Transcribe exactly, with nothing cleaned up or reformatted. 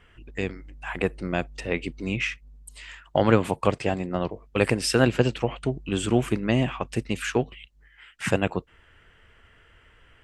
من حاجات ما بتعجبنيش. عمري ما فكرت يعني ان انا اروح، ولكن السنه اللي فاتت روحته لظروف ما حطتني في شغل. فانا كنت